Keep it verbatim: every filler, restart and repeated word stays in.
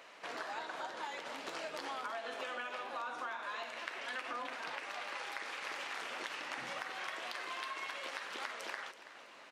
All right, let's get a round of applause for our eye earner pro.